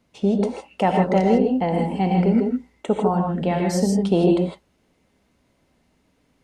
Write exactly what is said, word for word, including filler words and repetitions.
Heat, Cavatelli and Hennigan took on Garrison, Cade,